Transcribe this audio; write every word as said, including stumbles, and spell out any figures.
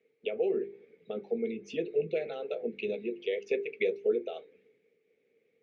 Jawohl, man kommuniziert untereinander und generiert gleichzeitig wertvolle Daten.